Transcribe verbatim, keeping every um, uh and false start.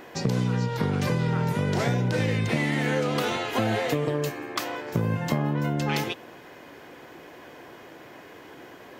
When they kneel and pray.